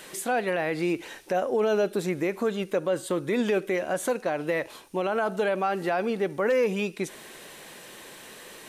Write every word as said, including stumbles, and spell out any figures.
इस तरह जड़ा है जी तो उन्होंने तुसी देखो जी तो बस जो दिल के उत्ते असर करता है। मौलाना अब्दुल रहमान जामी दे बड़े ही किस